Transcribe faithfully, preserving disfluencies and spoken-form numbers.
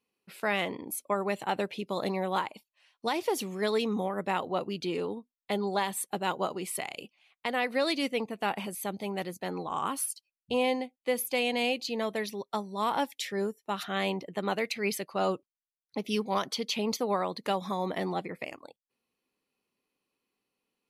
friends or with other people in your life. Life is really more about what we do and less about what we say. And I really do think that that has something that has been lost in this day and age. You know, there's a lot of truth behind the Mother Teresa quote, if you want to change the world, go home and love your family.